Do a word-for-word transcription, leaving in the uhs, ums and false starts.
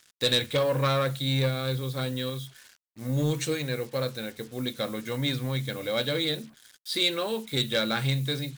tener que ahorrar aquí a esos años mucho dinero para tener que publicarlo yo mismo y que no le vaya bien, sino que ya la gente